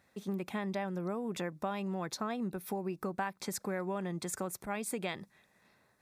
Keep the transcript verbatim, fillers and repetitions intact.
kicking the can down the road or buying more time before we go back to square one and discuss price again?